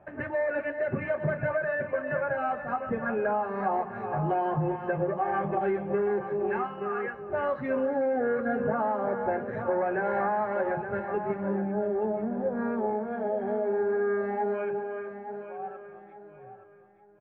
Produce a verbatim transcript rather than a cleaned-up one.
പോലും എന്റെ പ്രിയപ്പെട്ടവരെ കൊണ്ടുവരാ സാധ്യമല്ല. അല്ലാഹുവിന്റെ ഖുർആൻ പറയുന്നു, ലാ യസ്തഖിറൂന സാതൻ വലാ യസ്തഖ്ദിമൂൻ.